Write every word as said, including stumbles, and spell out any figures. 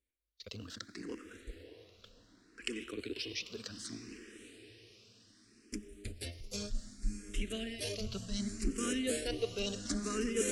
Infatti non mi fa capire nuova, perché mi ricordo che dopo sono uscite delle canzoni. Ti voglio tanto bene, ti voglio tanto bene, ti voglio